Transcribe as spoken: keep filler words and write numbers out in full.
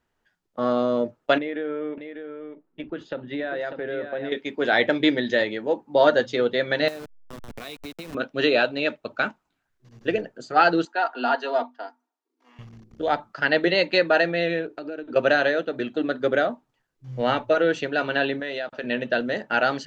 अ, पनीर पनीर की कुछ सब्जियाँ या फिर पनीर की कुछ आइटम भी मिल जाएगी, वो बहुत अच्छी होती है। मैंने ट्राई की थी, म मुझे याद नहीं है पक्का, लेकिन स्वाद उसका लाजवाब था। तो आप खाने-पीने के बारे में अगर घबरा रहे हो तो बिल्कुल मत घबराओ। वहाँ पर शिमला मनाली में या फिर नैनीताल में आराम